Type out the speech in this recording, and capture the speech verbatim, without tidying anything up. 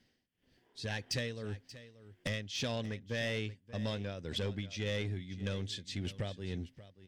Zach Taylor, Zach Taylor and Sean McVay, Sean McVay, among others. O B J, who you've known since he was probably in